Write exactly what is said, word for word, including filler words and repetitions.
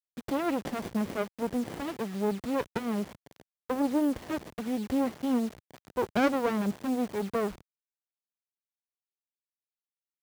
dare to trust myself within sight of your dear eyes, or within touch of your dear hands, though otherwise I'm hungry for both.